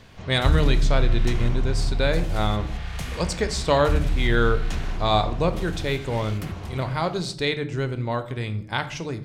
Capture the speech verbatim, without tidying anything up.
Man, I'm really excited to dig into this today. Um, let's get started here. Uh, I'd love your take on, you know, how does data-driven marketing actually